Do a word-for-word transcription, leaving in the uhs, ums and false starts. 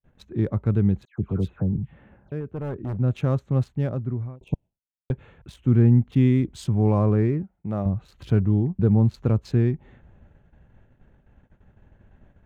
I akademicky podepsaní. To je teda jedna část vlastně a druhá část, studenti svolali na středu demonstraci